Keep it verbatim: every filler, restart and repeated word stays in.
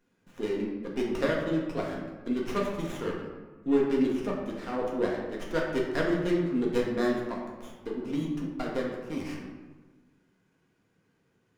Finn had been carefully planned, and the trusty servant, who had been instructed how to act, extracted everything from the dead man's pockets that would lead to identification.